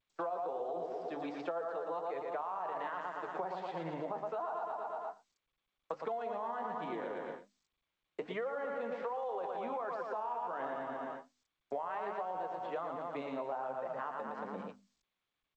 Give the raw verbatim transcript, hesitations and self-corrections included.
struggles do we start to look at God and ask the question, what's up? What's going on here? If you're in control, if you are sovereign, why is all this junk being allowed to happen to me?